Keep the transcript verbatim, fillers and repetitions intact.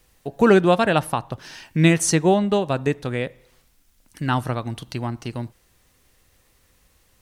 o quello che doveva fare l'ha fatto. Nel secondo va detto che naufraga con tutti quanti i